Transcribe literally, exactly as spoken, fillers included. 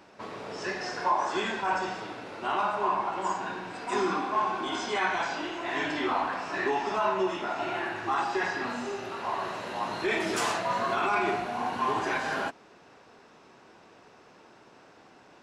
じゅうはちじななふん発旧西明石行きはろくばん乗り場で発車します。電車はななりょう到着します。